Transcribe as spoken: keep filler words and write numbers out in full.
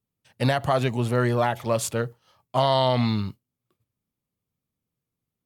and that project was very lackluster. Um,